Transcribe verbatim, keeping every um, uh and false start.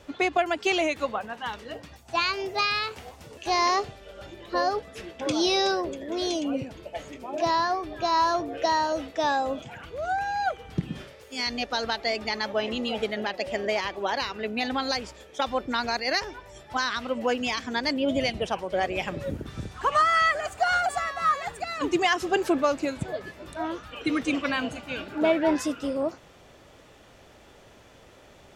पेपरमा के लेखेको भन्न त हामीले Samba go hope you win go go go go यहाँ नेपालबाट एकजना बहिनी न्युजिल्यान्डबाट खेल्दै आएको भएर हामीले मेलमनलाई सपोर्ट नगरेर उहाँ हाम्रो बहिनी आफ्नो नै न्युजिल्यान्डको सपोर्ट गरे हामी कम अन लेट्स गो साबा लेट्स गो तिमी आफू पनि फुटबल खेल्छौ तिम्रो टिमको नाम चाहिँ के हो मेलबर्न सिटी हो